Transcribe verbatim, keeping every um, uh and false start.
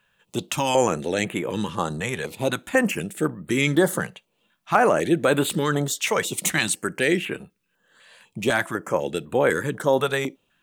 The tall and lanky Omaha native had a penchant for being different, highlighted by this morning's choice of transportation. Jack recalled that Boyer had called it a